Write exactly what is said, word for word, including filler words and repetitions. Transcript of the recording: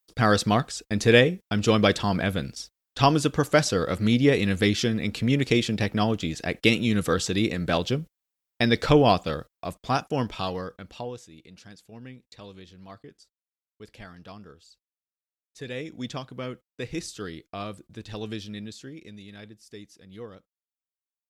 Paris Marks, and today I'm joined by Tom Evans. Tom is a professor of Media Innovation and Communication Technologies at Ghent University in Belgium, and the co-author of Platform Power and Policy in Transforming Television Markets with Karen Donders. Today we talk about the history of the television industry in the United States and Europe,